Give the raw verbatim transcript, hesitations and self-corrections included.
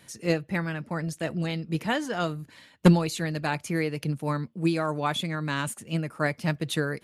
It's of paramount importance that when, because of the moisture and the bacteria that can form, we are washing our masks in the correct temperature.